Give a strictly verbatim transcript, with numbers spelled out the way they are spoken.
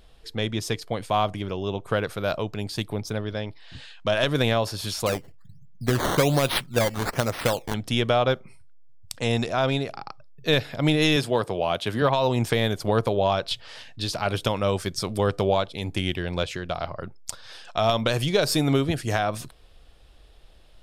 maybe a six point five to give it a little credit for that opening sequence and everything. But everything else is just like, there's so much that just kind of felt empty about it. And I mean, eh, I mean, it is worth a watch. If you're a Halloween fan, it's worth a watch. Just, I just don't know if it's worth the watch in theater unless you're a diehard. Um, but have you guys seen the movie? If you have,